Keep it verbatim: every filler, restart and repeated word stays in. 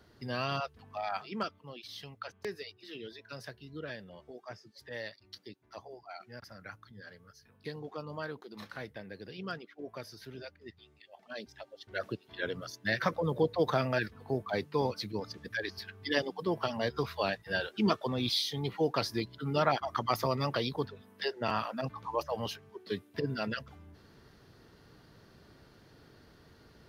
いいなとか、今この一瞬か、せいぜいにじゅうよじかん先ぐらいのフォーカスして生きていった方が皆さん楽になりますよ。言語化の魔力でも書いたんだけど、今にフォーカスするだけで人間は毎日楽しく楽に生きられますね。過去のことを考えると後悔と自分を責めたりする。未来のことを考えると不安になる。今この一瞬にフォーカスできるなら、カバサはなんかいいこと言ってんな、なんかカバサ面白いこと言ってんな、なんか